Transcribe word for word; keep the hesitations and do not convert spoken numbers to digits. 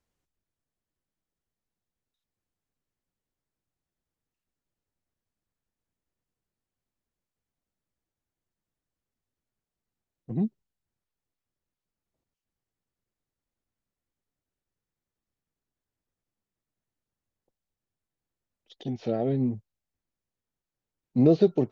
Ujú. Pues, quién sabe. No sé por